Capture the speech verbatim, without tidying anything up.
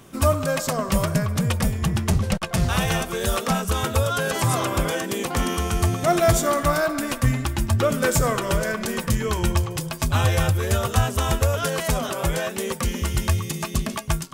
ló lè sọ̀rọ̀ ẹni bí. àyàfihàn lásán ló lè sọ̀rọ̀ ẹni bí. ló lè sọ̀rọ̀ ẹni bí. ló lè sọ̀rọ̀ ẹni bí o. àyàfihàn lásán ló lè sọ̀rọ̀ ẹni bí.